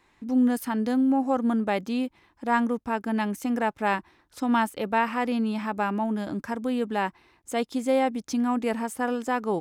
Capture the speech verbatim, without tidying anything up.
बुंनो सान्दों महर मोनबादि रां रूपा गोनां सेंग्राफ्रा समाज एबा हारिनि हाबा मावनो ओंखारबोयोब्ला जायखि जाया बिथिङाव देरहासार जागौ.